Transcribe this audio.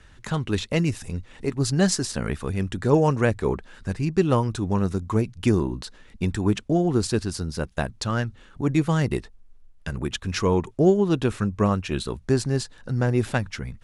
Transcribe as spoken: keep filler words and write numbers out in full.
accomplish anything, it was necessary for him to go on record that he belonged to one of the great guilds into which all the citizens at that time were divided, and which controlled all the different branches of business and manufacturing